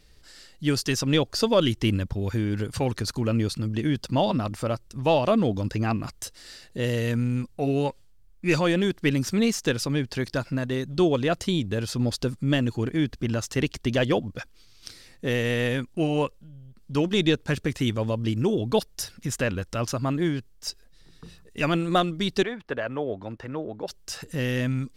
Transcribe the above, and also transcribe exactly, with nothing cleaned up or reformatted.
Just det som ni också var lite inne på, hur folkhögskolan just nu blir utmanad för att vara någonting annat. Ehm, och vi har ju en utbildningsminister som uttryckte att när det är dåliga tider så måste människor utbildas till riktiga jobb. Ehm, och då blir det ett perspektiv av vad blir något istället. Alltså att man, ut, ja, men man byter ut det där någon till något. Ehm,